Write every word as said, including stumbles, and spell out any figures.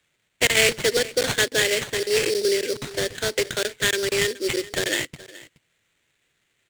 در ارتباط با خبررسانی اینگونه رخدادها به کارفرمایان وجود دارد.